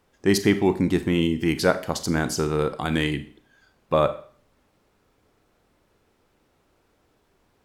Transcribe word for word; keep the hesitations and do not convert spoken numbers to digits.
these people can give me the exact custom answer that I need, but